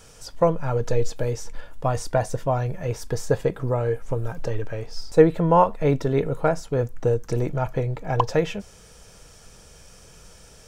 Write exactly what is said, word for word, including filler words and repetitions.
from our database by specifying a specific row from that database. So we can mark a delete request with the delete mapping annotation.